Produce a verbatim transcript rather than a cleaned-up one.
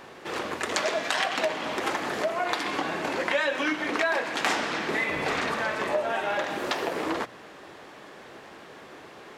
Again, loop again.